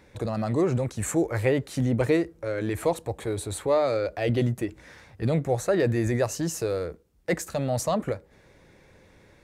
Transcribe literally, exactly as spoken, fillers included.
que dans la main gauche, donc il faut rééquilibrer euh, les forces pour que ce soit euh, à égalité. Et donc pour ça, il y a des exercices euh, extrêmement simples